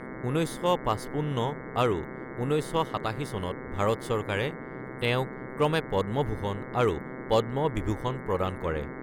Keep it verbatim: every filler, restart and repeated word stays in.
ঊনৈছশ পঁচপন্ন আৰু ঊনৈছশ সাতাশী চনত ভাৰত চৰকাৰে তেওঁক ক্ৰমে পদ্মভূষণ আৰু পদ্ম বিভূষণ প্ৰদান কৰে।